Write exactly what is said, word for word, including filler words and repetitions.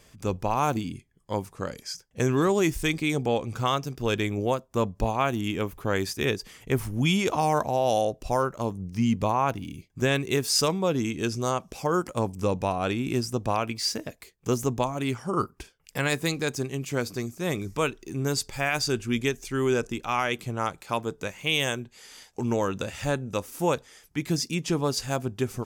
the body of Christ, and really thinking about and contemplating what the body of Christ is. If we are all part of the body, then if somebody is not part of the body, is the body sick? Does the body hurt? And I think that's an interesting thing. But in this passage, we get through that the eye cannot covet the hand, nor the head the foot, because each of us have a different